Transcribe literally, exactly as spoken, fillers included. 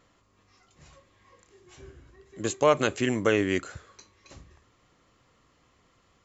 бесплатно фильм боевик